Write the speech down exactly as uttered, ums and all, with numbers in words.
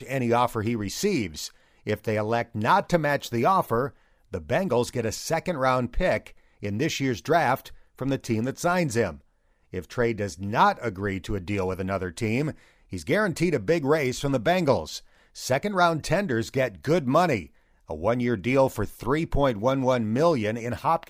to any offer he receives. If they elect not to match the offer, the Bengals get a second-round pick in this year's draft from the team that signs him. If Trey does not agree to a deal with another team, he's guaranteed a big raise from the Bengals. Second-round tenders get good money, a one-year deal for three point one one million dollars in Hopkins.